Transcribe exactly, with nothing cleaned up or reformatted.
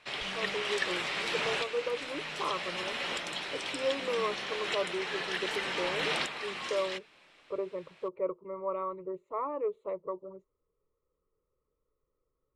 Mas na verdade não estava, né? É que eu e meu somos adultos independentes, então, por exemplo, se eu quero comemorar um aniversário, eu saio para algum